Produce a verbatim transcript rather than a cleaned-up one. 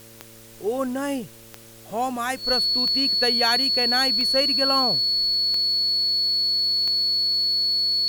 ओह नहि! हम आइ प्रस्तुतिक तैयारी कयनाय बिसरि गेलहुँ।